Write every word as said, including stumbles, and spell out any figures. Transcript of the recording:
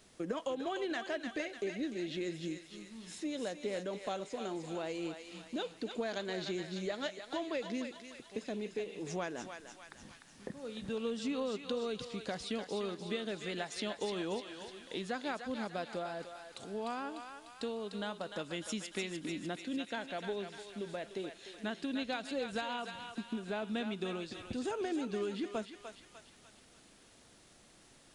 Donc au monde il n'a qu'à paix église de Jésus sur la terre donc par son envoyé. Donc tout quoi à Jésus. Comme église ça me fait voilà. Oh, idéologie, auto explication, oh, bien révélation, oh yo. Ils arrivent pour abattoir trois. Na bata vingt-six pays na tunika kabo no bate na tunika so za za même idéologie tout ça même idéologie parce